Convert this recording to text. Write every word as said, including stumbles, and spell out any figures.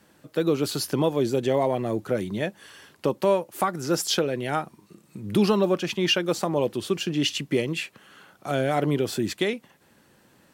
tego, że systemowość zadziałała na Ukrainie, to to fakt zestrzelenia dużo nowocześniejszego samolotu S U trzydzieści pięć armii rosyjskiej